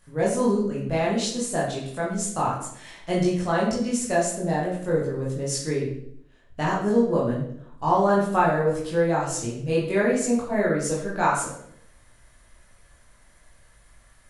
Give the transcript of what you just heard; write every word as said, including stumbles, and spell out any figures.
resolutely banished the subject from his thoughts and declined to discuss the matter further with Miss Greeb. That little woman, all on fire with curiosity, made various inquiries of her gossip,